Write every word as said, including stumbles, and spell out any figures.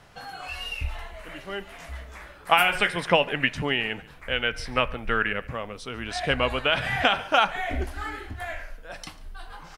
In between? Uh, this next one's called In Between, and it's nothing dirty, I promise. So we just came up with that.